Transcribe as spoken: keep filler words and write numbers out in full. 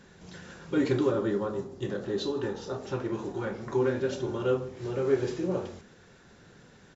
Well, you can do whatever you want in, in that place. So there's some, some people who go and go there just to murder, murder, rape, and steal.